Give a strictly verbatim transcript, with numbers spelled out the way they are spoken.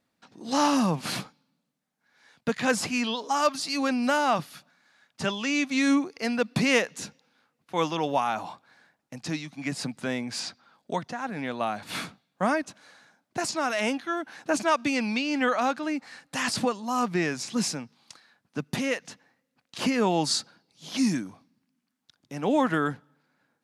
Love. Because he loves you enough to leave you in the pit for a little while until you can get some things worked out in your life, right? That's not anger. That's not being mean or ugly. That's what love is. Listen, the pit kills you in order